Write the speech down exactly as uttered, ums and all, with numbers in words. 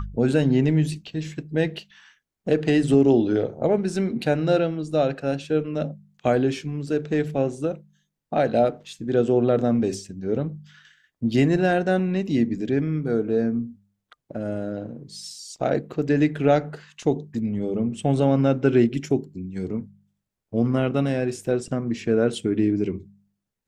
O yüzden yeni müzik keşfetmek epey zor oluyor. Ama bizim kendi aramızda arkadaşlarımla paylaşımımız epey fazla. Hala işte biraz oralardan besleniyorum. Yenilerden ne diyebilirim? Böyle eee psychedelic rock çok dinliyorum. Son zamanlarda reggae çok dinliyorum. Onlardan eğer istersen bir şeyler söyleyebilirim.